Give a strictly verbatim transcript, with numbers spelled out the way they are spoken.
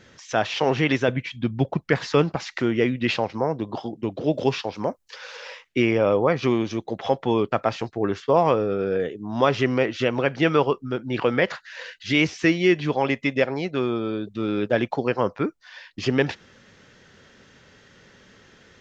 Ça a changé les habitudes de beaucoup de personnes parce qu'il y a eu des changements, de gros, de gros, gros changements. Et euh, ouais, je, je comprends pour ta passion pour le sport. Euh, moi, j'aimais- j'aimerais bien me re- me- m'y remettre. J'ai essayé durant l'été dernier de, de- d'aller courir un peu. J'ai même